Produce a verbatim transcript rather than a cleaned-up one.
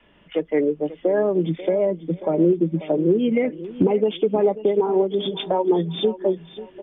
fraternização, de festas com amigos e família, mas acho que vale a pena hoje a gente dar umas dicas